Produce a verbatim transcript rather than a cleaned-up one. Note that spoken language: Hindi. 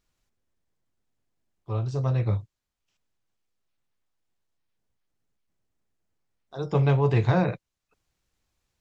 पुराने जमाने का। अरे तुमने वो देखा है,